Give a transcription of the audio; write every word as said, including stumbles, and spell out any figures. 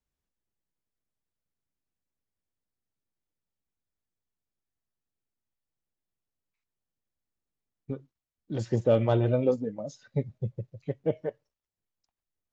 Los que estaban mal eran los demás.